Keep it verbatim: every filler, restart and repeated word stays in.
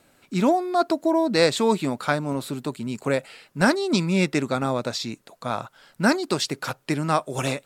いろんなところで商品を買い物するときに、これ何に見えてるかな私とか、何として買ってるな俺